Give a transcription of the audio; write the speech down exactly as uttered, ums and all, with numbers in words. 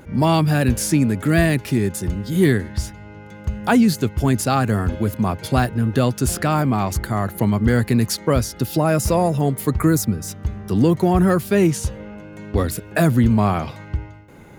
Mom hadn't seen the grandkids in years. I used the points I'd earned with my Platinum Delta SkyMiles card from American Express to fly us all home for Christmas. The look on her face, worth every mile.